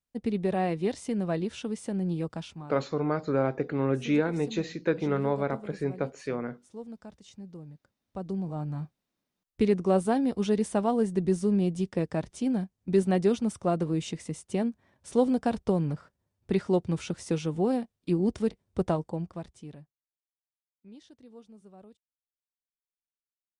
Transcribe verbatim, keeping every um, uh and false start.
перебирая версии навалившегося на нее кошмара. Trasformato dalla tecnologia, necessita di una nuova rappresentazione. Словно карточный домик, подумала она. Перед глазами уже рисовалась до безумия дикая картина безнадежно складывающихся стен, словно картонных, прихлопнувших все живое и утварь потолком квартиры. Миша тревожно заворочил.